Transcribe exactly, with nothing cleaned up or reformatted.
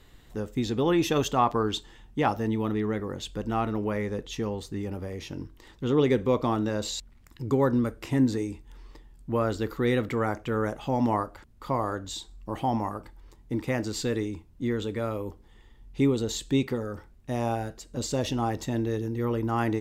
the feasibility showstoppers, yeah, then you want to be rigorous, but not in a way that chills the innovation. There's a really good book on this. Gordon MacKenzie was the creative director at Hallmark Cards, or Hallmark, in Kansas City years ago. He was a speaker at a session I attended in the early nineties